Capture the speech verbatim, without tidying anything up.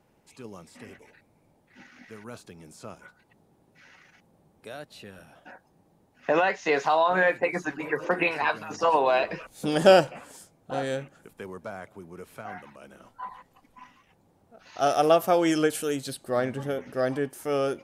Still unstable. They're resting inside. Gotcha. Hey Lexius, how long did it take us to get your freaking absent silhouette? Oh yeah. If they were back, we would have found them by now. I, I love how we literally just grinded grinded for